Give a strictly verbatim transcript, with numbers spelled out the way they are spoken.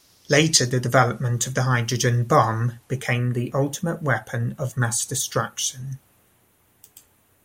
Later the development of the hydrogen bomb became the ultimate weapon of mass destruction.